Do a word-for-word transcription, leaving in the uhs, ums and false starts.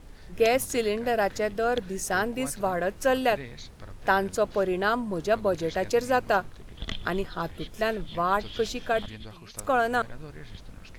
Gas सिलिंडराचे दर दिसान दीस वाडत चल्ल्यात, तांचो परिणाम म्हज्या बजेटाचेर जाता आनी हातूंतल्यान वाट कशी काडची तेंच कळना.